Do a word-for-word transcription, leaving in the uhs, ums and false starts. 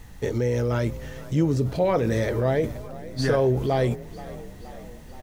Man, like, you was a part of that, right? Yeah. So, like,